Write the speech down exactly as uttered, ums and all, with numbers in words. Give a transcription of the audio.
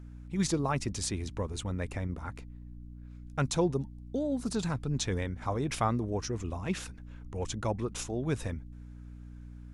He was delighted to see his brothers when they came back, and told them all that had happened to him, how he had found the water of life and brought a goblet full with him.